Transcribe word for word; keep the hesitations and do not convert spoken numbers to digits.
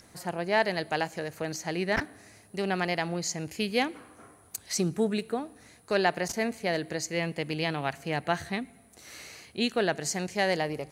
Desarrollar en el Palacio de Fuensalida de una manera muy sencilla, sin público, con la presencia del presidente Emiliano García Paje y con la presencia de la directora